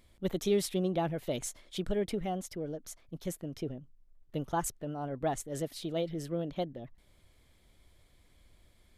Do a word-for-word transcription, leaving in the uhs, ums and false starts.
With the tears streaming down her face, she put her two hands to her lips and kissed them to him, then clasped them on her breast as if she laid his ruined head there.